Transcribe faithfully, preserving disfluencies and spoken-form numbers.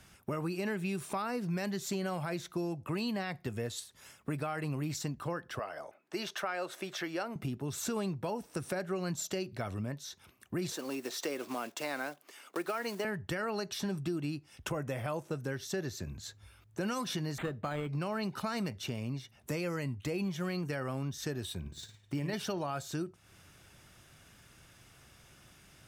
where we interview five Mendocino High School green activists regarding recent court trial. These trials feature young people suing both the federal and state governments, recently the state of Montana, regarding their dereliction of duty toward the health of their citizens. The notion is that by ignoring climate change, they are endangering their own citizens. The initial lawsuit